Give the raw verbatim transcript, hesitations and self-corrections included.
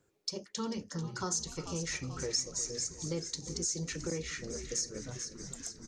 Tectonic and karstification processes led to the disintegration of this river.